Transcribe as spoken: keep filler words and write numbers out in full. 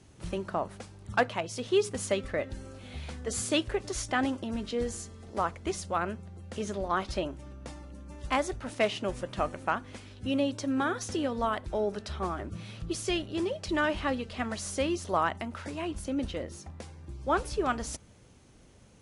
think of. Okay, so here's the secret. The secret to stunning images like this one is lighting. As a professional photographer, you need to master your light all the time. You see, you need to know how your camera sees light and creates images. Once you understand